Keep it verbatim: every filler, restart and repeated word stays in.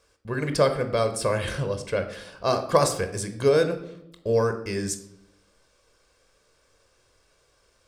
We're going to be talking about, sorry, I lost track. Uh, CrossFit. Is it good or is